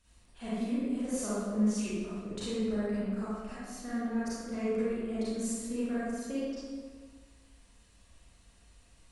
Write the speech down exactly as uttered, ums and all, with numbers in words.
Have you ever solved the mystery of the two broken coffee cups found amongst the debris at Missus Fairbrother's feet?